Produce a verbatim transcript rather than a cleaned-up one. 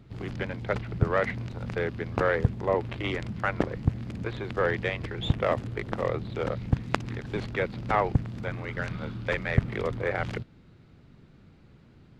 We've been in touch with the Russians, and they've been very low-key and friendly. This is very dangerous stuff, because uh, if this gets out, then we are in the, they may feel that they have to